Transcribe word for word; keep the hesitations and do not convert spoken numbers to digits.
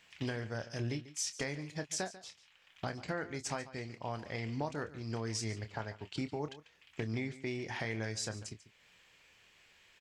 Nova Elite gaming headset. I'm currently typing on a moderately noisy and mechanical keyboard, the Nufy Halo seventy.